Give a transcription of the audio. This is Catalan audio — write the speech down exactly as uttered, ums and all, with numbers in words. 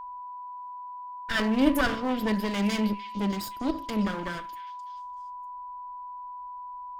Al mig alguns dels elements de l'escut en daurat.